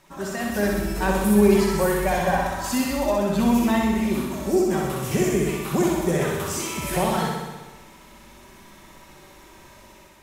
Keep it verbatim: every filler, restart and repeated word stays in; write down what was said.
Presented at U H Barkada. See you on June nineteenth. Unang Hilig Weekdays. five